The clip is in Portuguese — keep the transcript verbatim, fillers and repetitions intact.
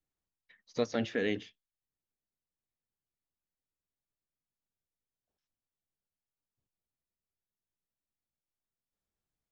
Situação diferente.